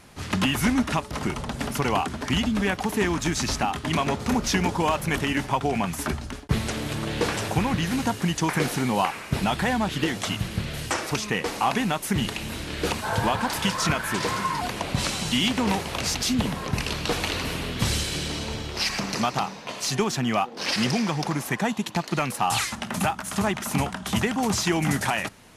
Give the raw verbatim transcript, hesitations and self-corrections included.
リズムタップ、それはフィーリングや個性を重視した今最も注目を集めているパフォーマンス。このリズムタップに挑戦するのは中山秀征、そして阿部夏実、若槻千夏、リードのしちにん。また指導者には日本が誇る世界的タップダンサーザ・ストライプスの木出坊氏を迎え、